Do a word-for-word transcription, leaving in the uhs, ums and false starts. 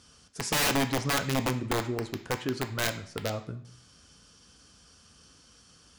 Society does not need individuals with touches of madness about them.